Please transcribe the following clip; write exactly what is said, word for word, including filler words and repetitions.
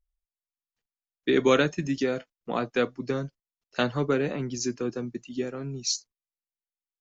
به عبارت دیگر، مودب بودن تنها برای انگیزه دادن به دیگران نیست